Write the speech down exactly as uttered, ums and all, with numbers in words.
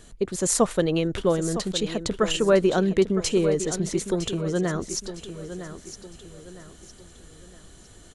It was a softening employment, and she had to brush away the unbidden tears as Missus Thornton was announced.